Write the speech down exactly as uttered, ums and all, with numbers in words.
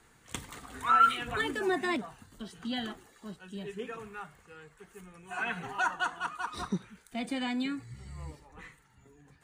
Ay, tu matad. Hostia, la... hostia. ¿Te ha hecho daño?